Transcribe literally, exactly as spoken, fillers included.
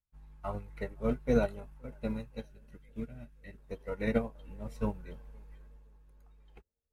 Aunque el golpe dañó fuertemente su estructura, el petrolero no se hundió.